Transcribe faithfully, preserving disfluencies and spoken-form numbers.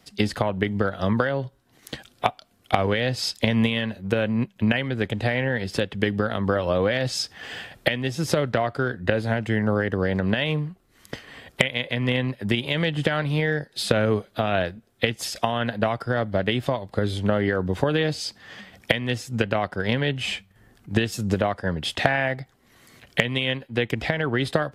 is called Big Bear Umbrella uh, O S, and then the n name of the container is set to Big Bear Umbrella O S, and this is so Docker doesn't have to generate a random name. And, and then the image down here, so uh, it's on Docker Hub by default because there's no U R L before this, and this is the Docker image. This is the Docker image tag. And then the container restart